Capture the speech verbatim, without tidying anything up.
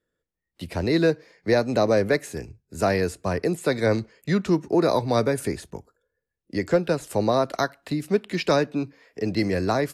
Die Kanäle werden dabei wechseln, sei es bei Instagram, YouTube oder auch mal bei Facebook. Ihr könnt das Format aktiv mitgestalten, indem ihr live